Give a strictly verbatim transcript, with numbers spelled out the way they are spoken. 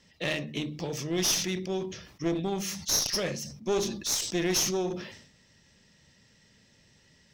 and impoverish people, remove stress, both spiritual